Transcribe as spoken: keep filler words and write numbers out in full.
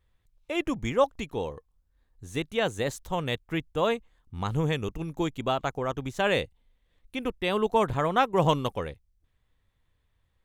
এইটো বিৰক্তিকৰ যেতিয়া জ্যেষ্ঠ নেতৃত্বই মানুহে নতুনকৈ কিবা এটা কৰাটো বিচাৰে কিন্তু তেওঁলোকৰ ধাৰণা গ্ৰহণ নকৰে।